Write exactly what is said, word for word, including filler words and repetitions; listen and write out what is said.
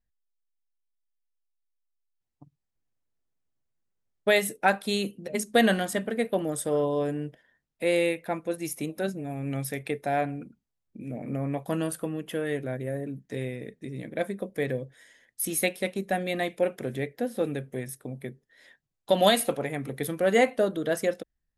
Pues aquí es bueno, no sé porque como son eh, campos distintos, no, no sé qué tan, no, no, no conozco mucho del área del, de diseño gráfico, pero sí sé que aquí también hay por proyectos donde pues como que, como esto, por ejemplo, que es un proyecto, dura cierto